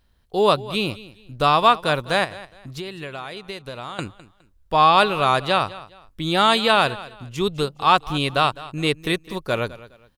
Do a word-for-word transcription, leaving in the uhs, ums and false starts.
ओह् अग्गें दाह्‌वा करदा ऐ जे लड़ाई दे दुरान पाल राजा पंजाह् ज्हार जुद्ध हाथियें दा नेतृत्व करग।